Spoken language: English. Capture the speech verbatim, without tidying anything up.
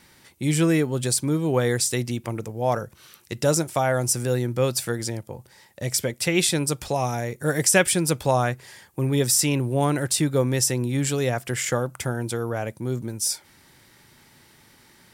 Usually it will just move away or stay deep under the water. It doesn't fire on civilian boats, for example. Expectations apply, or exceptions apply when we have seen one or two go missing, usually after sharp turns or erratic movements.